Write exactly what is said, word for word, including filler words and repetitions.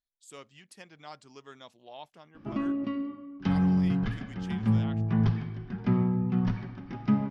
So if you tend to not deliver enough loft on your putter, not only can we change the action.